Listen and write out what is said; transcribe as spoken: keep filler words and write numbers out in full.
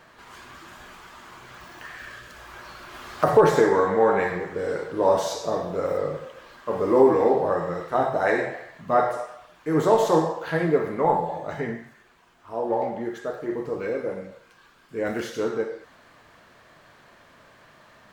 Of course, they were mourning the loss of the of the lolo or the tatay, but it was also kind of normal. I mean, how long do you expect people to live? And they understood that